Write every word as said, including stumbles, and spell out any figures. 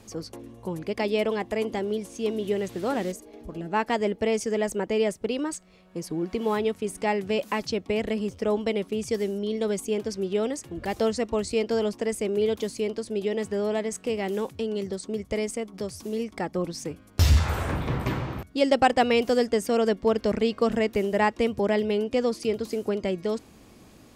con el que cayeron a treinta mil cien millones de dólares por la baja del precio de las materias primas. En su último año fiscal, B H P registró un beneficio de mil novecientos millones, un catorce por ciento de los trece mil ochocientos millones de dólares que ganó en el dos mil trece dos mil catorce. Y el Departamento del Tesoro de Puerto Rico retendrá temporalmente doscientos cincuenta y dos